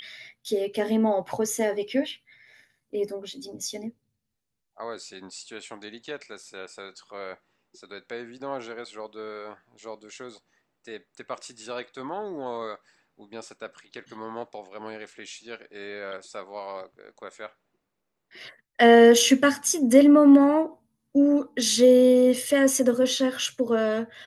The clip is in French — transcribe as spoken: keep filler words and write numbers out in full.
qui est carrément en procès avec eux. Et donc, j'ai démissionné. Ah ouais, c'est une situation délicate, là. Ça, ça, doit être, euh, ça doit être pas évident à gérer ce genre de, genre de choses. T'es, t'es parti directement ou, euh, ou bien ça t'a pris quelques moments pour vraiment y réfléchir et euh, savoir euh, quoi faire? euh, Je suis partie dès le moment où j'ai fait assez de recherches pour, euh,